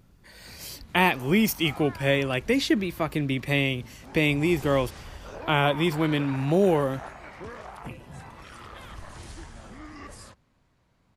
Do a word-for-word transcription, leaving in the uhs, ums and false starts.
at least equal pay. Like, they should be fucking be paying paying these girls, uh, these women more.